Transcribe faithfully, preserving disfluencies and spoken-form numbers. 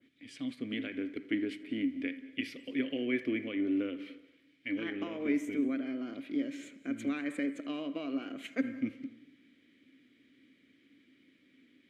It sounds to me like the, the previous theme, that it's, you're always doing what you love. And what I you always love do what I love, yes. That's mm-hmm. why I say it's all about love.